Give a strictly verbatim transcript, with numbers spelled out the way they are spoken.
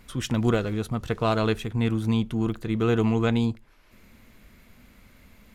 už nebude, takže jsme překládali všechny různý tour, které byly domluvený.